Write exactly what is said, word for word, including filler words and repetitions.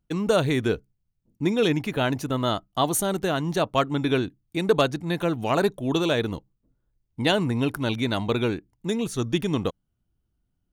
എന്താ ഹേ ഇത്? നിങ്ങൾ എനിക്ക് കാണിച്ചുതന്ന അവസാനത്തെ അഞ്ച് അപ്പാട്ട്മെന്റുകൾ എന്റെ ബജറ്റിനേക്കാൾ വളരെ കൂടുതലായിരുന്നു. ഞാൻ നിങ്ങൾക്ക് നൽകിയ നമ്പറുകൾ നിങ്ങൾ ശ്രദ്ധിക്കുന്നുണ്ടോ?